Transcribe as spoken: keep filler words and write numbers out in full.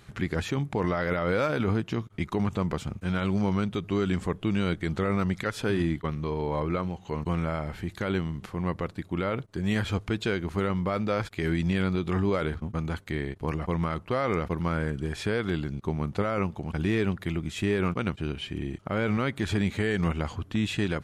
explicación por la gravedad de los hechos y cómo están pasando. En algún momento tuve el infortunio de que entraran a mi casa y cuando hablamos con, con la fiscal en forma particular, tenía sospecha de que fueran bandas que vinieran de otros lugares, ¿no? Bandas que por la forma de actuar o la forma de, de ser, el, cómo entraron, cómo salieron, qué es lo que hicieron. Bueno, yo sí. A ver, no hay que ser ingenuos, la justicia y la